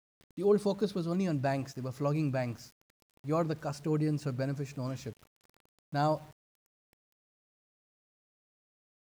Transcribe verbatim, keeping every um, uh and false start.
The old focus was only on banks. They were flogging banks. You're the custodians for beneficial ownership. Now,